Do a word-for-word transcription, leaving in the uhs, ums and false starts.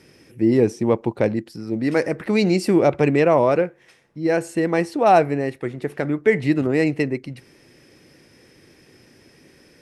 ver, assim, o apocalipse zumbi. Mas é porque o início, a primeira hora, ia ser mais suave, né? Tipo, a gente ia ficar meio perdido, não ia entender que